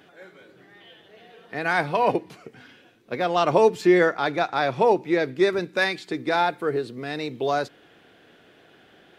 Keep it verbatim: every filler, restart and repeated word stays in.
And I hope, I got a lot of hopes here. I got, I hope you have given thanks to God for His many blessings.